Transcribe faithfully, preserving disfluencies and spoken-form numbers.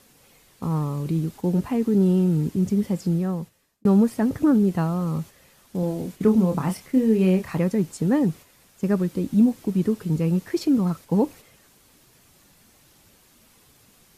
아, 우리 육공팔구 님 인증사진이요. 너무 상큼합니다. 어, 비록 뭐 마스크에 가려져 있지만 제가 볼 때 이목구비도 굉장히 크신 것 같고